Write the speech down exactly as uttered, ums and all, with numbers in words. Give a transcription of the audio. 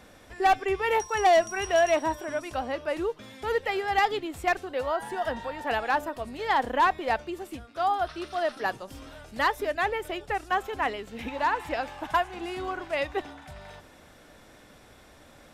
La primera escuela de emprendedores gastronómicos del Perú, donde te ayudarán a iniciar tu negocio en pollos a la brasa, comida rápida, pizzas y todo tipo de platos, nacionales e internacionales. Gracias, Family Gourmet.